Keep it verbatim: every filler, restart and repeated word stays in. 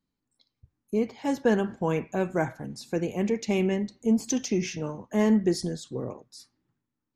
It has been a point of reference for the entertainment, institutional, and business worlds.